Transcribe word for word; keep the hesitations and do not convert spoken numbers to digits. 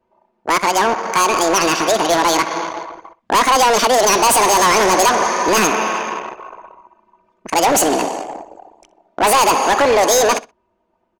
وأخرجه قال أي معنى حديث أبي هريرة. وأخرجه من حديث ابن عباس رضي الله عنهما بلفظ نهى، أخرجه مسلم. وزاد وكل ذي نفس